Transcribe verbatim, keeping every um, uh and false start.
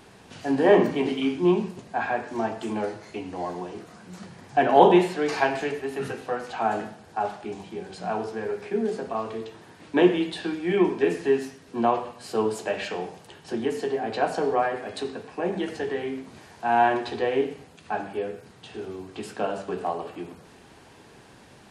And then in the evening, I had my dinner in Norway. And all these three countries, this is the first time I've been here, so I was very curious about it. Maybe to you, this is not so special. So yesterday, I just arrived, I took the plane yesterday, and today, I'm here to discuss with all of you.